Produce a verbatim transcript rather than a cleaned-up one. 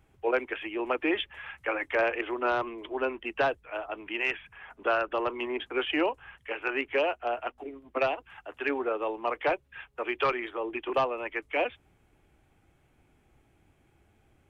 volem que sigui el mateix, que, que és una, una entitat eh, amb diners de, de l'administració que es dedica a, a comprar, a treure del mercat territoris del litoral, en aquest cas,